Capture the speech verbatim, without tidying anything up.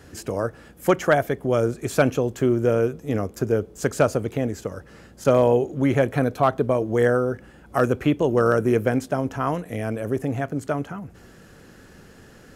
store. Foot traffic was essential to the, you know, to the success of a candy store. So we had kind of talked about where are the people, where are the events downtown, and everything happens downtown.